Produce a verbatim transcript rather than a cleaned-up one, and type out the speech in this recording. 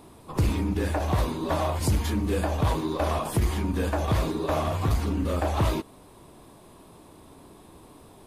Dilimde Allah, zikrimde Allah, fikrimde Allah, aklımda Allah.